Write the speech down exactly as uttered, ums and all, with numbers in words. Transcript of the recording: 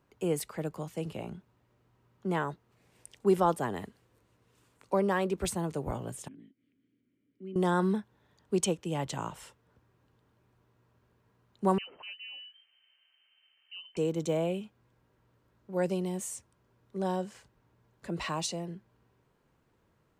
is critical thinking. Now, we've all done it, or ninety percent of the world has done it. We numb, we take the edge off. When day to day, worthiness, love, compassion,